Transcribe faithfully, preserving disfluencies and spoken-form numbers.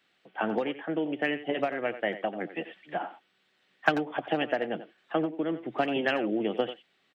단거리 탄도미사일 세 발을 발사했다고 발표했습니다. 한국 하참에 따르면 한국군은 북한이 이날 오후 여섯 시